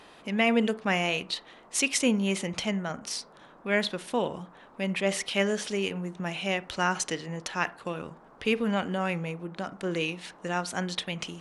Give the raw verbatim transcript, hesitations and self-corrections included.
It made me look my age, sixteen years and ten months, whereas before, when dressed carelessly and with my hair plastered in a tight coil, people not knowing me would not believe that I was under twenty.